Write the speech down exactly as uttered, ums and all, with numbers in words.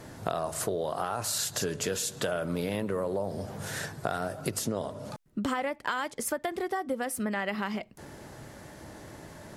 uh, for us to just uh, meander along. Uh, it's not. Bharat आज स्वतंत्रता दिवस मना रहा है.